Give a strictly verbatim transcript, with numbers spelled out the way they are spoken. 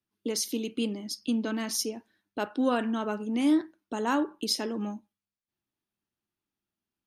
les Filipines, Indonèsia, Papua Nova Guinea, Palau i Salomó.